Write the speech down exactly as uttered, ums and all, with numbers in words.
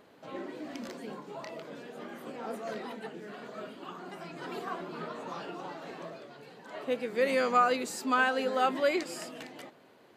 Take a video of all you smiley lovelies.